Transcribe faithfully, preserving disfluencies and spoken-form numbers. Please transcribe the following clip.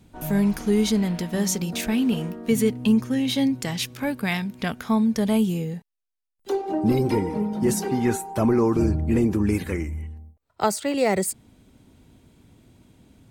For inclusion and diversity training, visit inclusion dash program dot com dot a u. நீங்கள் S B S தமிழோடு இணைந்துள்ளீர்கள். ஆஸ்திரேலிய அரசு